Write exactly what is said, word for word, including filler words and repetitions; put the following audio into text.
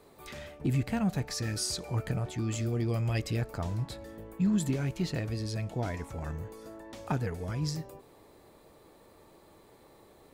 If you cannot access or cannot use your U M I T account, use the I T Services Enquiry form. Otherwise,